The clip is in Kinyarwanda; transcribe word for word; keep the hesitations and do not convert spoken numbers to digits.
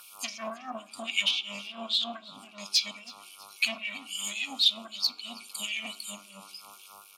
Izi nyubako eshanu z'ubuhunikiro bw'ibirayi zubatswe mu karere ka Rubavu.